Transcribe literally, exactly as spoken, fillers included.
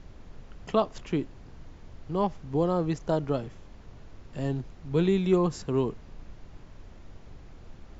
Club Street, North Buona Vista Drive and Belilios Road.